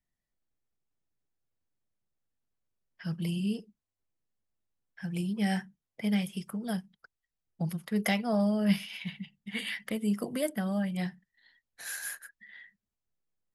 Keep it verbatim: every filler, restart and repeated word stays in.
Hợp lý, hợp lý nha. Thế này thì cũng là một một đôi cánh rồi. Cái gì cũng biết rồi nha.